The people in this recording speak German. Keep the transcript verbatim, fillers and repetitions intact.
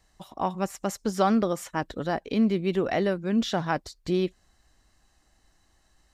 auch, auch was, was Besonderes hat oder individuelle Wünsche hat, die